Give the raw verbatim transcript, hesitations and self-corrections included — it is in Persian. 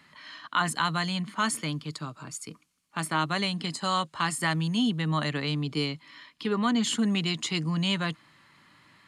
از اولین فصل این کتاب هستیم. فصل اول این کتاب پس زمینه‌ای به ما ارائه میده که به ما نشون میده چگونه و